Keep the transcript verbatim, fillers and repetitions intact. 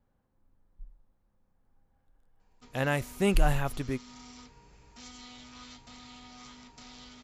And I think I have to be...